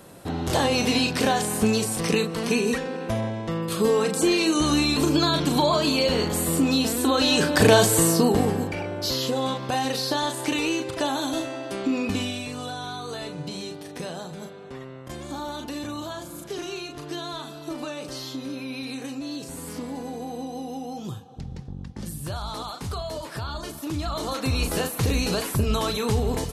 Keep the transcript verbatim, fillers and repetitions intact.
Та й дві красні скрипки поділив на двоє снів своїх красу, що перша скрипка біла лебідка, а друга скрипка вечірній сум. Закохались в нього дві сестри весною.